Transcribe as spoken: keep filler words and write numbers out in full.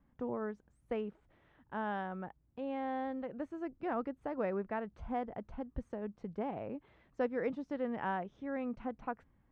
stores safe. Um, and this is a you know a good segue. We've got a TED a TED episode today. So if you're interested in uh, hearing TED Talks